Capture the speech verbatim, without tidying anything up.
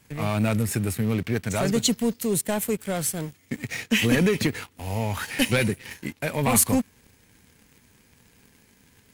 A nadam se da smo imali prijatan razgovor. Sljedeći put uz kafu i krosan. Sljedeći? Oh, gledaj. Ovako.